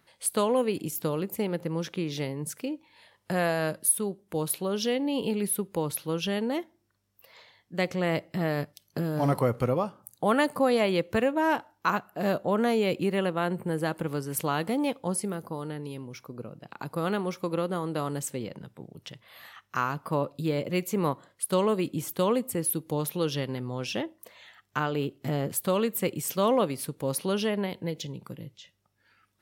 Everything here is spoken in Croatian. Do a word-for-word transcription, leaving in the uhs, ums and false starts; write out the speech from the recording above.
Stolovi i stolice, imate muški i ženski, e, su posloženi ili su posložene. Dakle, e, e, ona koja je prva? Ona koja je prva, a e, ona je irelevantna zapravo za slaganje, osim ako ona nije muškog roda. Ako je ona muškog roda, onda ona svejedno povuče. A ako je, recimo, stolovi i stolice su posložene, može, ali e, stolice i stolovi su posložene, neće niko reći.